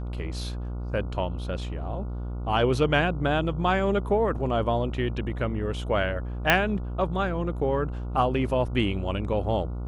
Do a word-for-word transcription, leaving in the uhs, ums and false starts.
case, said Tom Cecial. I was a madman of my own accord when I volunteered to become your squire, and, of my own accord, I'll leave off being one and go home.